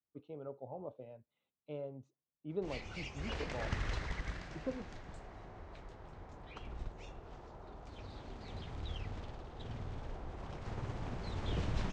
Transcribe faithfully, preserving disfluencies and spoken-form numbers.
became an Oklahoma fan, and even like P C football, because it's